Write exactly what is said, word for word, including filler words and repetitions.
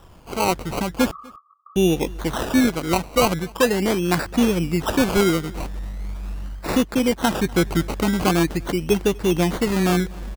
Phrase sont toutes pour suivre l'affaire du colonel martyr du Sévère. C'était les principaux titres que nous allons tout de suite développer dans ce journal.